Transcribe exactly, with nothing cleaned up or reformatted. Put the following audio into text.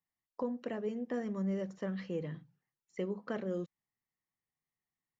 Compra-venta de moneda extranjera: se busca reducir